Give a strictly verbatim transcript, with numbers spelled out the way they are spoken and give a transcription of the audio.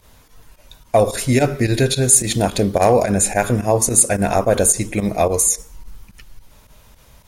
Auch hier bildete sich nach dem Bau eines Herrenhauses eine Arbeitersiedlung aus.